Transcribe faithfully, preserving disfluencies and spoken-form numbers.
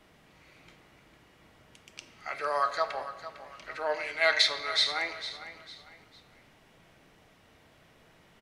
I draw a couple, I draw me an X on this thing.